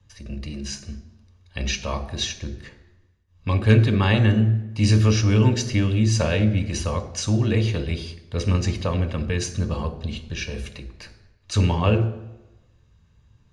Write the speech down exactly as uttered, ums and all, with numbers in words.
Diensten. Ein starkes Stück. Man könnte meinen, diese Verschwörungstheorie sei, wie gesagt, so lächerlich, dass man sich damit am besten überhaupt nicht beschäftigt. Zumal